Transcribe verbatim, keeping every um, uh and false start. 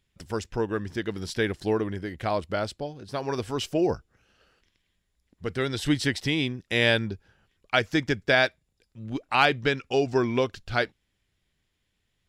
The first program you think of in the state of Florida when you think of college basketball. It's not one of the first four. But they're in the Sweet sixteen, and I think that that I've been overlooked type